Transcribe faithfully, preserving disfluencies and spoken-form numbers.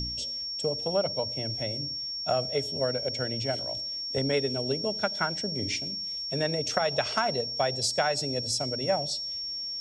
to a political campaign of a Florida attorney general. They made an illegal contribution, and then they tried to hide it by disguising it as somebody else.